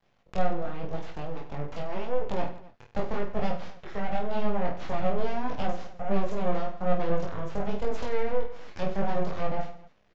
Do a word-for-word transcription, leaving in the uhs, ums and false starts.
nomor defined what they're doing, but the fact that it's hurting you or upsetting you is reason enough for them to also be concerned, and for them to either